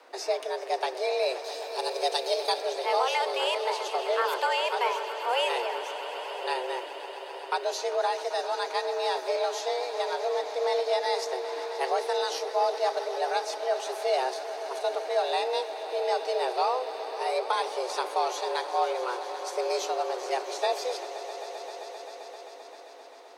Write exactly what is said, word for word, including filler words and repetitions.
Εσύ και να την καταγγείλει, να την καταγγείλει κάποιος δικός σου. Εγώ λέω ότι είπε, αυτό είπε, ο ίδιος. Ναι, ναι. Πάντως σίγουρα έρχεται εδώ να κάνει μια δήλωση για να δούμε τι μέλη γενέστε. Εγώ ήθελα να σου πω ότι από την πλευρά της πλειοψηφίας αυτό το οποίο λένε είναι ότι είναι εδώ. Ε, υπάρχει σαφώς ένα κόλλημα στην είσοδο με τις διαπιστεύσεις.